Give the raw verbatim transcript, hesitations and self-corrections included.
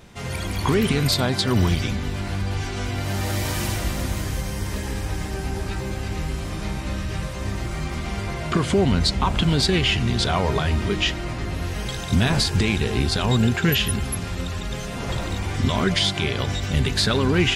Great insights are waiting. Performance optimization is our language. Mass data is our nutrition. Large scale and acceleration